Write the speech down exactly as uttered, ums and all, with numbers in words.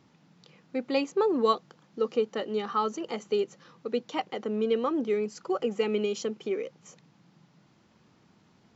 Replacement work located near housing estates will be kept at the minimum during school examination periods.